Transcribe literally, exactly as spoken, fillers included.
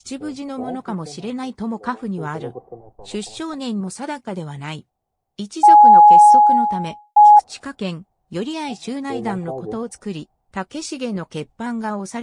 七無事のものかもしれないとも家譜にはある。出生年も定かではない。一族の結束のため、菊池家県、頼合州内団のことを作り、竹重の欠藩が押され